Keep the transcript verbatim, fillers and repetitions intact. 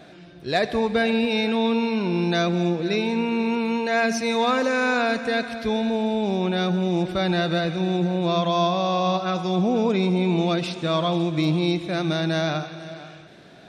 لتبيننه للناس ولا تكتمونه فنبذوه وراء ظهورهم واشتروا به ثمنا